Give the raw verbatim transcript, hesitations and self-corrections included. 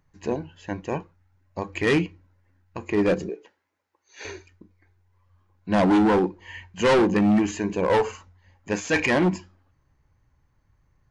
center, center. Okay, okay, that's good. Now we will draw the new center of the second